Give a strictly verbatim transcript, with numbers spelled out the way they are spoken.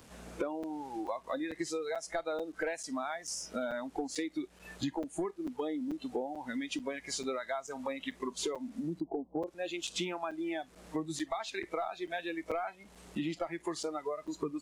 Então, a, a linha de aquecedor a gás cada ano cresce mais, é um conceito de conforto no banho muito bom. Realmente o banho aquecedor a gás é um banho que propicia muito conforto, né? A gente tinha uma linha produzir baixa litragem, média litragem, e a gente está reforçando agora com os produtos